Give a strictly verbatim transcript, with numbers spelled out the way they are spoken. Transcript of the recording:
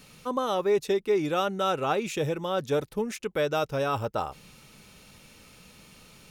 માનવામાં આવે છે કે ઈરાનના રાઇ શહેરમાં જરથુંષ્ટ પેદા થયા હતા.